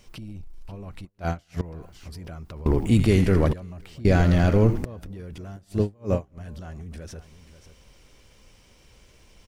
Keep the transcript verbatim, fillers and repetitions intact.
kialakításról, az iránta való igényről, vagy annak hiányáról. György Lászlóval, a Medlány ügyvezető